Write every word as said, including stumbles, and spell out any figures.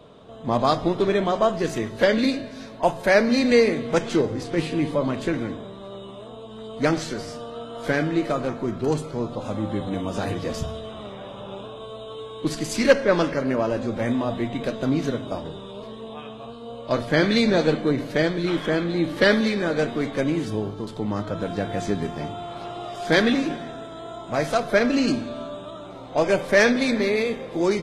माँ बाप हूं तो मेरे माँ बाप जैसे फैमिली, और फैमिली में बच्चों, specially for my children, youngsters, family का अगर कोई दोस्त हो तो हबीब इब्ने मज़ाहिर जैसा, उसकी सीरत पे अमल करने वाला, जो बहन माँ बेटी का तमीज रखता हो। और फैमिली में अगर कोई फैमिली फैमिली फैमिली में अगर कोई कनीज हो तो उसको मां का दर्जा कैसे देते हैं? फैमिली भाई साहब, फैमिली। और अगर फैमिली में कोई